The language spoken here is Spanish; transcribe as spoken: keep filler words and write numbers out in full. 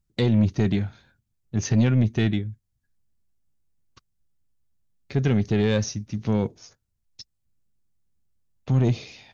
El misterio. El señor misterio. ¿Qué otro misterio era así tipo? Por ej-